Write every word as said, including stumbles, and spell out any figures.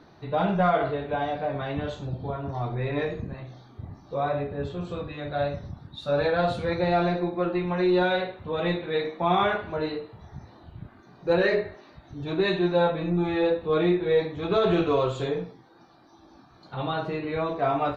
ધનઢાળ છે એટલે અહીંયા કાંઈ માઇનસ મૂકવાનું આવે નહીં. તો આ રીતે શું શોધી શકાય? સરેરાશ વેગ આલેખ ઉપરથી મળી જાય, ત્વરિત વેગ પણ મળી. દરેક જુદે જુદા બિંદુએ ત્વરિત વેગ જુદો જુદો હશે. આમાંથી લ્યો કે આમાંથી